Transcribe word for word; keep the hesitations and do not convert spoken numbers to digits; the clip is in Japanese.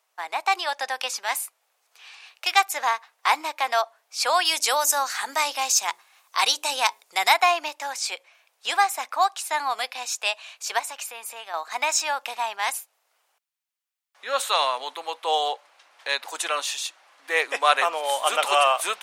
あなたにお届けします。くがつは安中の醤油醸造販売会社有田屋ななだいめ当主湯浅幸喜さんをお迎えして柴崎先生がお話を伺います。湯浅さんはもともとこちらの出身で生まれあのずっとずっ